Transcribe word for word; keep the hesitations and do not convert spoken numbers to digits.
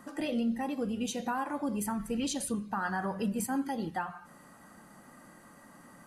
Inoltre l'incarico di viceparroco di San Felice sul Panaro e di Santa Rita.